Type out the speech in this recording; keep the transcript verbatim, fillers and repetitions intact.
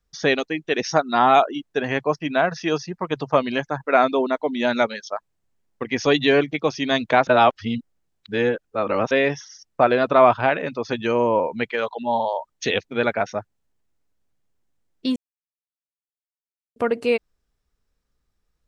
sé, no te interesa nada y tenés que cocinar sí o sí porque tu familia está esperando una comida en la mesa. Porque soy yo el que cocina en casa, la fin de la verdad. Ustedes salen a trabajar, entonces yo me quedo como chef de la casa. Y porque